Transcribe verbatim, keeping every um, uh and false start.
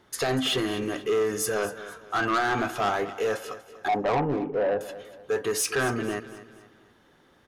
Extension is uh, unramified if and only if the discriminant